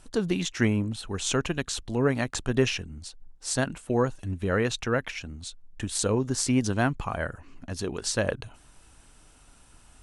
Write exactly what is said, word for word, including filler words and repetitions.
of these dreams were certain exploring expeditions sent forth in various directions to sow the seeds of empire, as it was said.